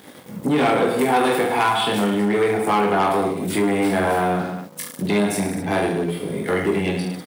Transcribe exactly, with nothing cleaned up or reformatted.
you know, if you had like a passion or you really have thought about like doing uh, dancing competitively or getting into